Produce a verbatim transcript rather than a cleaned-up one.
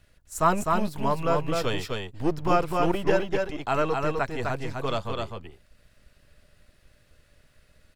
SunCruz মামলার বিষয়ে বুধবার ফ্লোরিডার একটি আদালতে তাকে হাজির করা হবে।